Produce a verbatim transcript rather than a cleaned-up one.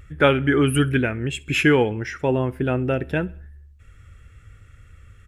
tekrar bir özür dilenmiş, bir şey olmuş falan filan derken